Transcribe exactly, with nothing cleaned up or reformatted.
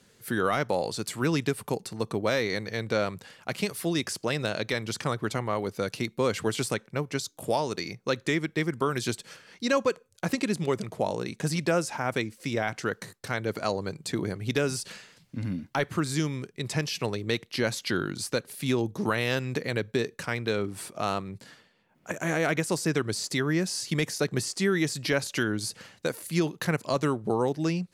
for your eyeballs. It's really difficult to look away. And and um, I can't fully explain that. Again, just kind of like we were talking about with uh, Kate Bush, where it's just like, no, just quality. Like David David Byrne is just, you know, but I think it is more than quality because he does have a theatric kind of element to him. He does, mm-hmm. I presume, intentionally make gestures that feel grand and a bit kind of... Um, I, I guess I'll say they're mysterious. He makes like mysterious gestures that feel kind of otherworldly.